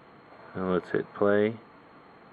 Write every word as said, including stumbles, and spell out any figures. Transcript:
Now let's hit play.